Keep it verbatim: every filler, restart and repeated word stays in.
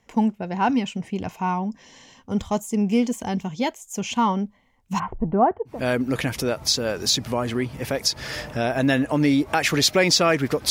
Punkt, weil wir haben ja schon viel Erfahrung. Und trotzdem gilt es einfach jetzt zu schauen, was bedeutet das? Um, looking after that uh, the supervisory effect, uh, and then on the actual displaying side, we've got